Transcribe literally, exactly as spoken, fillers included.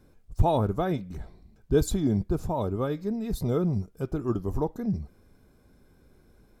Farveig. Det synte farveigen i snøen etter ulveflokken.